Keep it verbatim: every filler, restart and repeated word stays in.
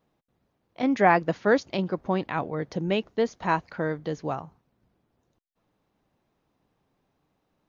And drag the first anchor point outward to make this path curved as well.